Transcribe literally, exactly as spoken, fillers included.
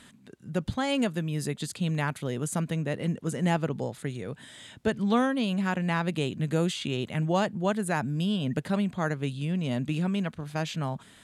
the playing of the music just came naturally. It was something that in, was inevitable for you. But learning how to navigate, negotiate, and what what does that mean? Becoming part of a union, becoming a professional